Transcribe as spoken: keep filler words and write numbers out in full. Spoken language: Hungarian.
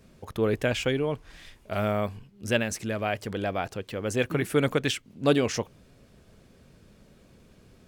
aktualitásairól. Uh, Zelenszky leváltja, vagy leválthatja a vezérkari főnököt, és nagyon sok